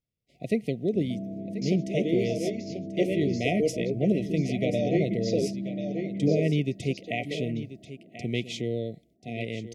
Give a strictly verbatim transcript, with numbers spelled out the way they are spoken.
I think the really main takeaway is if you're maxing, one of the things you got to monitor is, do I need to take action to make sure I am